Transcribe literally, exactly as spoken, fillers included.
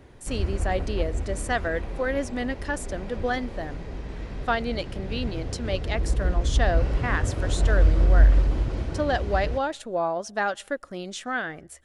See these ideas dissevered, for it has been accustomed to blend them, finding it convenient to make external show pass for sterling work, to let whitewashed walls vouch for clean shrines,